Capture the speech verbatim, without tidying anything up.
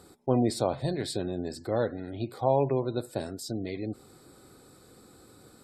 When we saw Henderson in his garden, he called over the fence and made him